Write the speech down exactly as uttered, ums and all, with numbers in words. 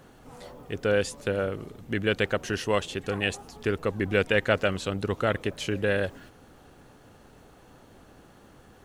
I to jest e, biblioteka przyszłości, to nie jest tylko biblioteka, tam są drukarki trzy D,